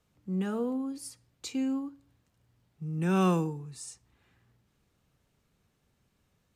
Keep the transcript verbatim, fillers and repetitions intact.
nose to nose.